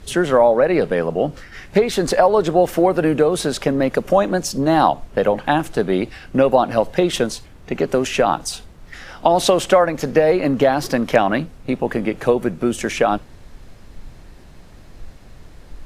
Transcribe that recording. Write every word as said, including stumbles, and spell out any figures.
Boosters are already available. Patients eligible for the new doses can make appointments now. They don't have to be Novant Health patients to get those shots. Also starting today in Gaston County, people can get COVID booster shots.